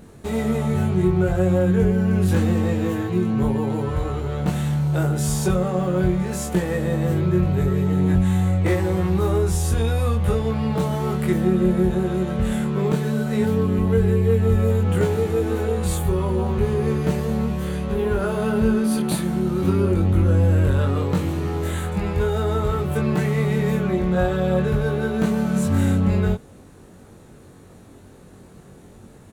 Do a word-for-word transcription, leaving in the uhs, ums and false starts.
really matters anymore. I saw you standing there in the supermarket with your red dress falling, your eyes are to the ground. Nothing really matters.